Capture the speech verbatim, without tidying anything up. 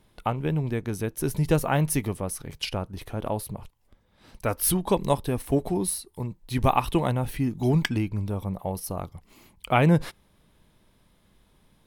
Anwendung der Gesetze ist nicht das Einzige, was Rechtsstaatlichkeit ausmacht. Dazu kommt noch der Fokus und die Beachtung einer viel grundlegenderen Aussage. Eine,